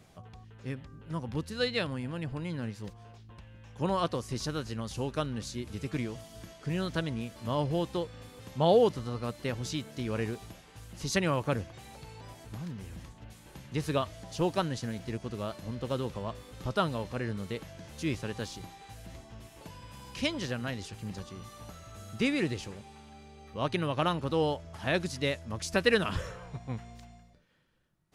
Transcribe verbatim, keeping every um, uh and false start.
あ、え、なんかボッチザイデアも今に骨になりそう。この後、拙者たちの召喚主出てくるよ。国のために魔法と、魔王と戦ってほしいって言われる。拙者にはわかる。なんでよ。ですが、召喚主の言ってることが本当かどうかはパターンが分かれるので注意されたし。賢者じゃないでしょ、君たち。デビルでしょ。わけのわからんことを早口でまくし立てるな。